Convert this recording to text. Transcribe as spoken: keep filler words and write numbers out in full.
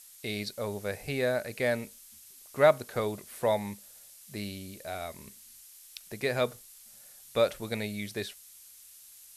is over here. Again, grab the code from the um, the GitHub, but we're going to use this